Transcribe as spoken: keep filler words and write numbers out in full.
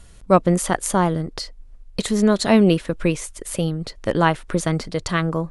Robin sat silent. It was not only for priests, it seemed, that life presented a tangle.